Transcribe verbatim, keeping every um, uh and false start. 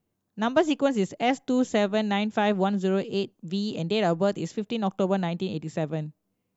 Number sequence is S two seven nine five one zero eight V and date of birth is fifteen October nineteen eighty seven